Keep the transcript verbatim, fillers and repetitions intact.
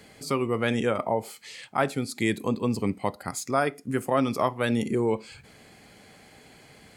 darüber, wenn ihr auf iTunes geht und unseren Podcast liked. Wir freuen uns auch, wenn ihr